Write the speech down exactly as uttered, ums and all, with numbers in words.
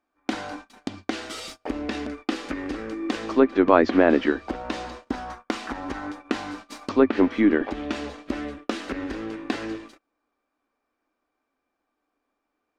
Click Device Manager. Click Computer.